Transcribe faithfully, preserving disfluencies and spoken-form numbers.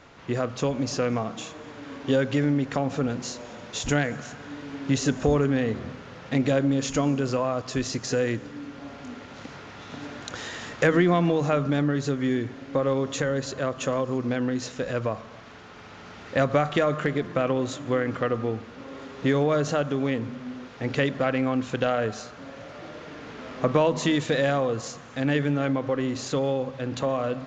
You have taught me so much. You have given me confidence, strength. You supported me and gave me a strong desire to succeed. Everyone will have memories of you, but I will cherish our childhood memories forever. Our backyard cricket battles were incredible. You always had to win and keep batting on for days. I bowled to you for hours, and even though my body is sore and tired,